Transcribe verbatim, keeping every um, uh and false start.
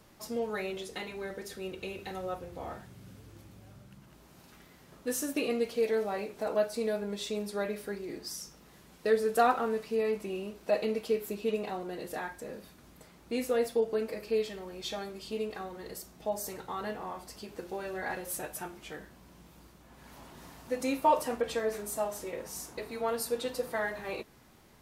Optimal range is anywhere between eight and eleven bar. This is the indicator light that lets you know the machine's ready for use. There's a dot on the P I D that indicates the heating element is active. These lights will blink occasionally, showing the heating element is pulsing on and off to keep the boiler at its set temperature. The default temperature is in Celsius. If you want to switch it to Fahrenheit,